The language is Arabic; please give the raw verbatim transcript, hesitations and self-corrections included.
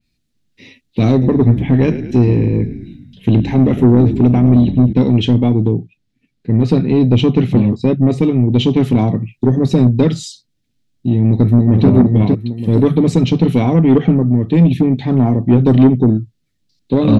انت عارف برضه كان في حاجات آه، في الامتحان بقى، في ولاد في ولاد عمي الاثنين توأم اللي شبه بعض دول. كان مثلا ايه، ده شاطر في اه. الحساب مثلا وده شاطر في العربي، يروح مثلا الدرس، هم كانوا في مجموعتين اه. جنب بعض، فيروح ده مثلا شاطر في العربي يروح المجموعتين اللي فيهم امتحان العربي يحضر اليوم كله. طبعا اه.